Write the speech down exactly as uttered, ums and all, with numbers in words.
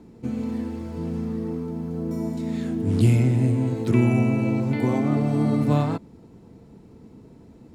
Нет другого